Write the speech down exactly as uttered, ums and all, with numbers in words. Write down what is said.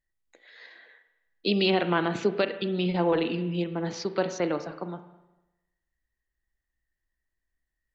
Y mis hermanas súper, y mis abuelas, y mis hermanas súper celosas, como